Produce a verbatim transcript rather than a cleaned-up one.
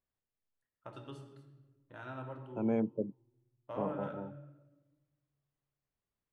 هتتبسط. يعني انا برضو. تمام. طب اه اه اه لا.